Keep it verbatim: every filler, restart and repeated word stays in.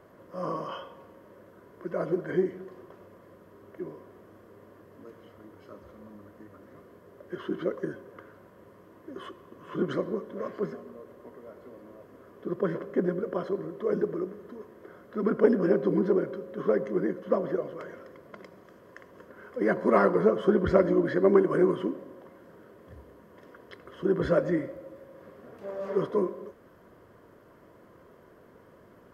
पचास मिनट ही क्यों त्यो पछि के देख्ने पास हो त्यो अहिले बोल त्यो मैले पहिले भने त्यो हुन्छ भने त्यसलाई के भने चुनावपछि आउँछ यहाँ कुरा आएको छ सूर्यप्रसादजीको विषयमा मैले भनेको छु सूर्यप्रसादजी जस्तो